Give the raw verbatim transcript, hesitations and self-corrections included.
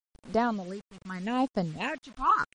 down the leaf with my knife, and out you pop.